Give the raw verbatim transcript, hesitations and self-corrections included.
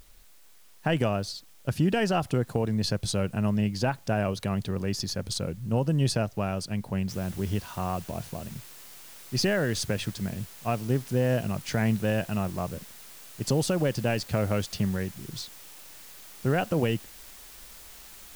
Hey guys, a few days after recording this episode and on the exact day I was going to release this episode, northern New South Wales and Queensland were hit hard by flooding. This area is special to me. I've lived there and I've trained there and I love it. It's also where today's co-host Tim Reed lives. Throughout the week,